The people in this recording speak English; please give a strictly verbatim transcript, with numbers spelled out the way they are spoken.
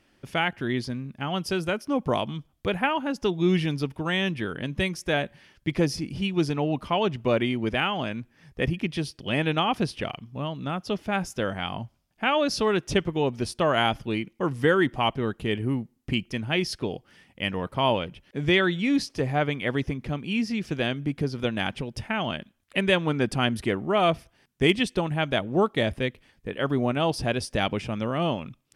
the factories, and Alan says that's no problem. But Hal has delusions of grandeur and thinks that because he was an old college buddy with Alan, that he could just land an office job. Well, not so fast there, Hal. Hal is sort of typical of the star athlete or very popular kid who peaked in high school and or college. They are used to having everything come easy for them because of their natural talent. And then when the times get rough, they just don't have that work ethic that everyone else had established on their own.